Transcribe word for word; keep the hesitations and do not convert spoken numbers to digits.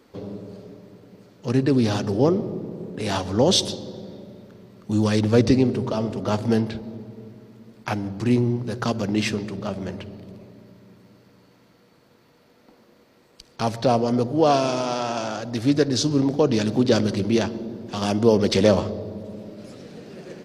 Already we had won, they have lost. We were inviting him to come to government and bring the Kaba nation to government. After wamekuwa defeated the Supreme Court, alikuja amekimbia, akaambiwa umechelewa.